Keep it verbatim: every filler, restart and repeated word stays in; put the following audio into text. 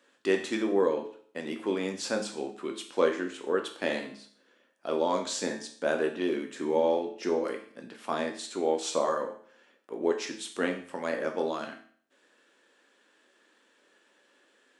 dead to the world and equally insensible to its pleasures or its pains, I long since bade adieu to all joy and defiance to all sorrow, but what should spring from my Evelina.